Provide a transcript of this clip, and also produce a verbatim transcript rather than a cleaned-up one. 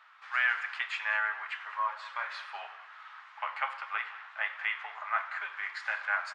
rear of the kitchen area, which provides space for quite comfortably eight people, and that could be extended out to